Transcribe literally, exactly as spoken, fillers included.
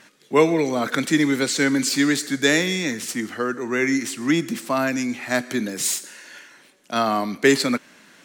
Well, we'll uh, continue with a sermon series today. As you've heard already, it's Redefining Happiness, um, based on a